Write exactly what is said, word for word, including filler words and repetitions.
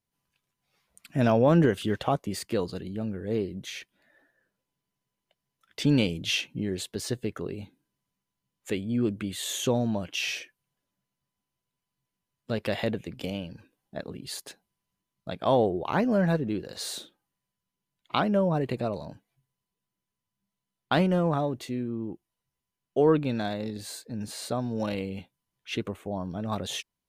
And I wonder if you're taught these skills at a younger age, teenage years specifically, that you would be so much like ahead of the game, at least. Like, oh, I learned how to do this. I know how to take out a loan. I know how to organize in some way, shape, or form. I know how to